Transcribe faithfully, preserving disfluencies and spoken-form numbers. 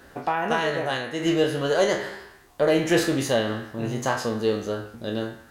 पाएन पाएन त्यति बेरसम्म चाहिँ होइन एउटा इन्ट्रेस्टको विषय हो भनेपछि चासो हुन्छै हुन्छ होइन